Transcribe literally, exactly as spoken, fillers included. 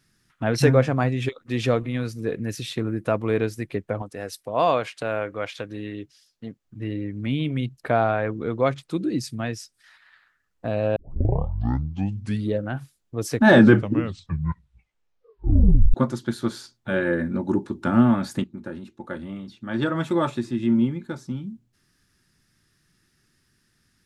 Mas você gosta Hum. mais de, jo- de joguinhos de- nesse estilo de tabuleiros de quê? Pergunta e resposta? Gosta de, de, de mímica? Eu, eu gosto de tudo isso, mas do dia, né? Você É, curte de- também assim? quantas pessoas é, no grupo estão, se tem muita gente, pouca gente. Mas geralmente eu gosto desses de mímica, assim.